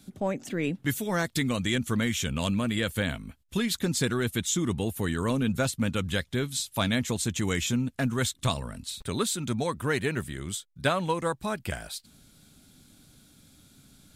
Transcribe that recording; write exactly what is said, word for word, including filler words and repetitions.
point three. Before acting on the information on Money F M, please consider if it's suitable for your own investment objectives, financial situation, and risk tolerance. To listen to more great interviews, download our podcast.